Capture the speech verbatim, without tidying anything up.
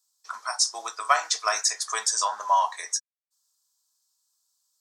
compatible with the range of latex printers on the market.